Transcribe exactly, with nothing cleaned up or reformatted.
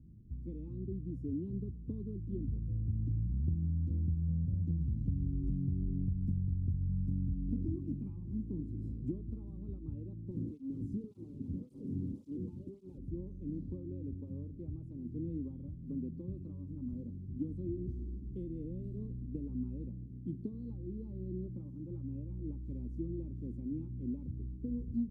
creando y diseñando todo el tiempo. ¿Qué es lo que trabaja entonces? Yo trabajo la madera porque nací en la madera. Mi madre nació en un pueblo del Ecuador que se llama San Antonio de Ibarra, donde todos trabajan la madera. Yo soy un heredero de la madera y toda la vida he venido trabajando la madera, la creación, la artesanía, el arte. Pero,